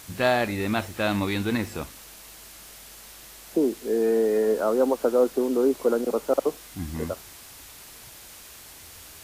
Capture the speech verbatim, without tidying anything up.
y demás se estaban moviendo en eso. Sí, eh, habíamos sacado el segundo disco el año pasado. Uh-huh.